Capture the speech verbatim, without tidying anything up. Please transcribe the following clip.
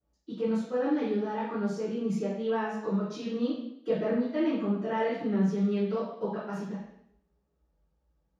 y que nos puedan ayudar a conocer iniciativas como Chipney que permitan encontrar el financiamiento o capacitación.